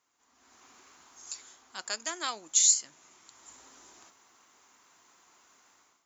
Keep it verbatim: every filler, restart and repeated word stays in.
а когда научишься